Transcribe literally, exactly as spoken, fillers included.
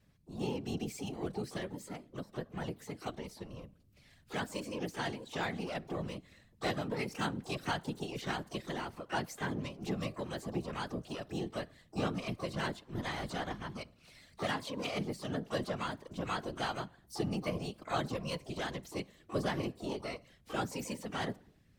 ये BBC Urdu service है। नुखबत मलिक से खबरें सुनिए। फ्रांसीसी रसाले चार्ली एब्डो में पैगंबर इस्लाम के खाकी की इशाअत के खिलाफ पाकिस्तान में जुमे को मजहबी जमातों की अपील पर यौम एहतजाज मनाया जा रहा है। कराची में अहले सुन्नत वल जमात, जमात उद दावा, सुन्नी तहरीक और जमीयत की जानिब से मुजाहिरे किए गए। फ्रांसीसी सफारत